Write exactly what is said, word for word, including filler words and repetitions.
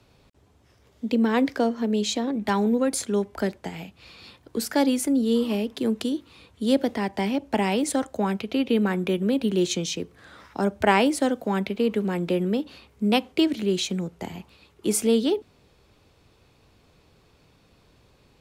Demand curve हमेशा downward slope करता है। उसका रीज़न ये है क्योंकि ये बताता है प्राइस और क्वांटिटी डिमांडेड में रिलेशनशिप, और प्राइस और क्वांटिटी डिमांडेड में नेगेटिव रिलेशन होता है, इसलिए ये